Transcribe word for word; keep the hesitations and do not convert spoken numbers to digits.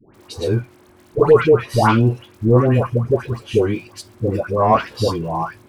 two. What if we found running up a couple of streets with a bright sunlight